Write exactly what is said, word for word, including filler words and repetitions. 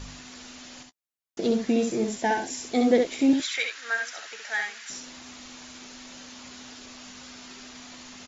increase in stars ended three straight months of declines.